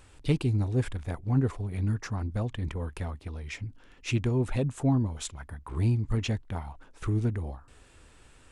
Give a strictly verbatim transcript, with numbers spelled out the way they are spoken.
Taking the lift of that wonderful inertron belt into her calculation, she dove head foremost like a green projectile through the door.